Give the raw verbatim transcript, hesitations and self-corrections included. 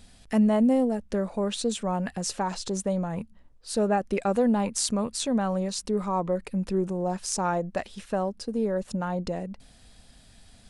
And then they let their horses run as fast as they might, so that the other knight smote Sir Melias through hauberk and through the left side, that he fell to the earth nigh dead.